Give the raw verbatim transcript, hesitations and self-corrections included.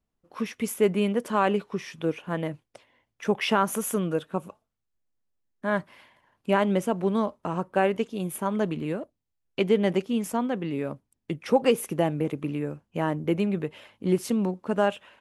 Kuş pislediğinde talih kuşudur hani. Çok şanslısındır. Kafa... Heh, yani mesela bunu Hakkari'deki insan da biliyor. Edirne'deki insan da biliyor. E, Çok eskiden beri biliyor. Yani dediğim gibi iletişim bu kadar